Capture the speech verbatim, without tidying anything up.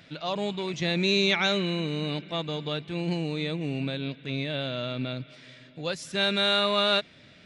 الأرض جميعا قبضته يوم القيامة والسماوات